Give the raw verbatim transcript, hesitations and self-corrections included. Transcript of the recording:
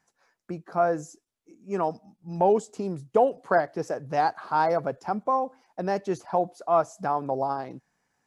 because, you know, most teams don't practice at that high of a tempo, and that just helps us down the line.